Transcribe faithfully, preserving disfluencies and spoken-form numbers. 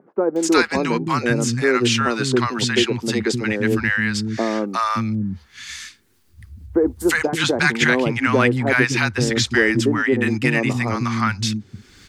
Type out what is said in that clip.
Let's dive into abundance, and I'm sure this conversation will take us many different areas. Um, just backtracking, you know, like you guys had this experience where you didn't get anything on the hunt.